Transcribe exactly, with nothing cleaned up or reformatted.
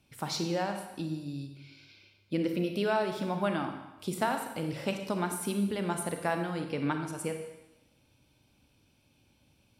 fallidas y, y en definitiva dijimos, bueno, quizás el gesto más simple, más cercano y que más nos hacía